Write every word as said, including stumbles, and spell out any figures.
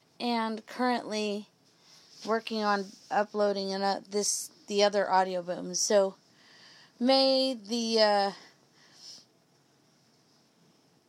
and currently working on uploading an, uh, this the other audio booms. So may the uh,